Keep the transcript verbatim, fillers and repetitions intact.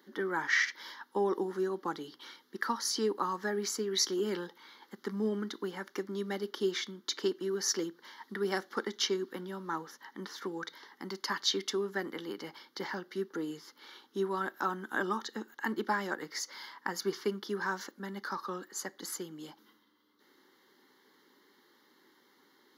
the rash all over your body. Because you are very seriously ill, at the moment we have given you medication to keep you asleep, and we have put a tube in your mouth and throat and attached you to a ventilator to help you breathe. You are on a lot of antibiotics as we think you have meningococcal septicemia.